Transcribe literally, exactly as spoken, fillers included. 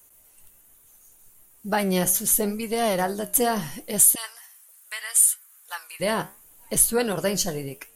Baina zuzenbidea eraldatzea ez zen, berez, lanbidea, ez zuen ordainsaririk.